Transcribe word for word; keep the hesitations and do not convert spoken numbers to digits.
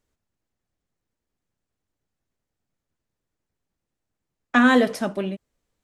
Ah, los chapulines.